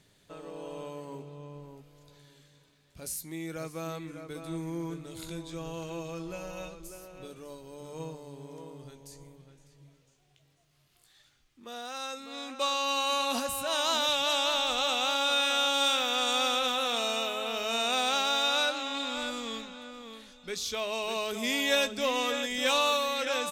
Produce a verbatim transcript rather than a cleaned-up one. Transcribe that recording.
پس می روم بدون خجالت به راه تیر. من با حسن به شاهی دنیا